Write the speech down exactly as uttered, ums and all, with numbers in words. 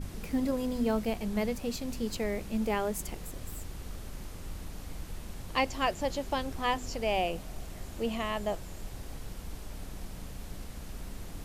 Kundalini yoga and meditation teacher in Dallas, Texas. I taught such a fun class today. We had the